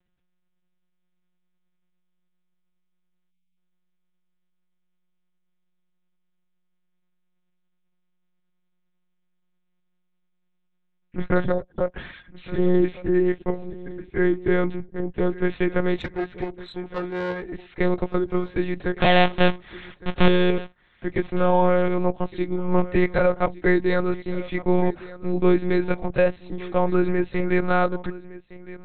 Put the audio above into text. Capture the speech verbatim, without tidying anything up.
Sim, sim, eu entendo, eu entendo perfeitamente o que eu costumo fazer, esse esquema que eu falei pra você de intercalar, porque, porque senão eu não consigo manter, cara, eu acabo perdendo assim, fico um, dois meses, acontece assim, ficar um, dois meses sem ler nada,